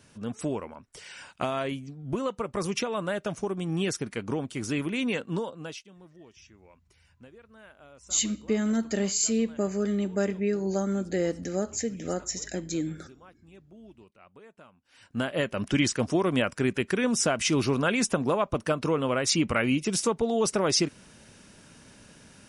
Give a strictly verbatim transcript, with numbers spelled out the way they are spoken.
форумом. Было, прозвучало на этом форуме несколько громких заявлений, но начнем мы вот с чего. Чемпионат России по вольной борьбе Улан-Удэ двадцать двадцать один. Об этом на этом туристском форуме «Открытый Крым» сообщил журналистам глава подконтрольного России правительства полуострова Сергей